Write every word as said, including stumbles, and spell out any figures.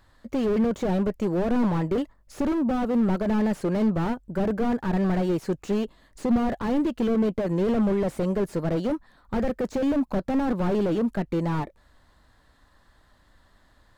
எழுநூற்றி ஐம்பத்தி ஓராம் ஆண்டில் சுருங்பாவின் மகனான சுனென்பா கர்கான் அரண்மனையை சுற்றி சுமார் ஐந்து கிலோமீட்டர் நீளமுள்ள செங்கல் சுவரையும் அதற்கு செல்லும் கொத்தனார் வாயிலையும் கட்டினார்.